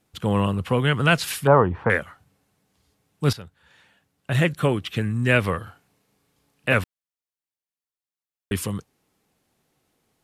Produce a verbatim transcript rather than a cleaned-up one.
what's going on in the program, and that's very fair. Listen, a head coach can never, ever from